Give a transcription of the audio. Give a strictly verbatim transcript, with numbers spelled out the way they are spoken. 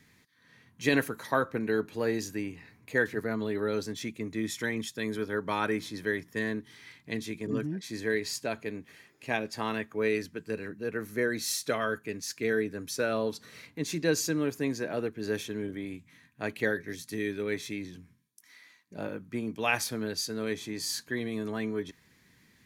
Jennifer Carpenter plays the character of Emily Rose, and she can do strange things with her body. She's very thin, and she can look mm-hmm. like she's very stuck in catatonic ways, but that are that are very stark and scary themselves. And she does similar things that other possession movie uh, characters do, the way she's uh, being blasphemous and the way she's screaming in language.